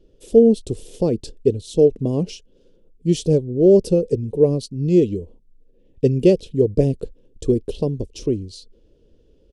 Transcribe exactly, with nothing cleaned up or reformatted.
forced to fight in a salt marsh, you should have water and grass near you, and get your back to a clump of trees.